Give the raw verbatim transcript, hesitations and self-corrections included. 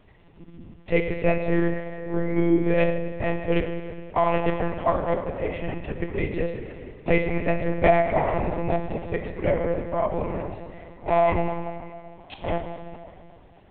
Take a sensor on a part of the patient, typically just placing the sensor back on the left to fix whatever the problem is. Um,